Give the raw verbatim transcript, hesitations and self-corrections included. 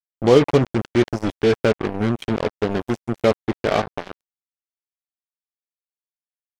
Moll konzentrierte sich deshalb in München auf seine wissenschaftliche Arbeit.